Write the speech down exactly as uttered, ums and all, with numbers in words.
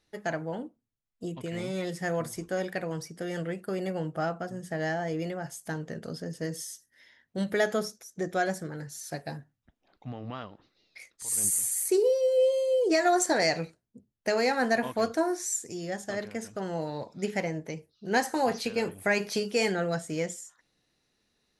de carbón y Ok. tiene el saborcito del carboncito bien rico, viene con papas, ensalada y viene bastante, entonces es un plato s- de todas las semanas acá. Como ahumado por dentro. Sí, ya lo vas a ver. Te voy a mandar Ok, fotos y vas a ok, ver que es ok. como diferente. No es como Se ve chicken, bien. fried chicken o algo así, es.